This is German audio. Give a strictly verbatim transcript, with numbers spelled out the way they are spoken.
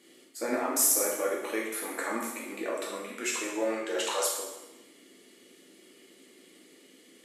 Seine Amtszeit war geprägt vom Kampf gegen die Autonomiebestrebungen der Straßburger.